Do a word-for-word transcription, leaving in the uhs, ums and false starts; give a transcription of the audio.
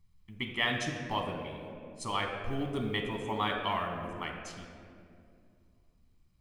It began to bother me, so I pulled the metal from my arm with my teeth.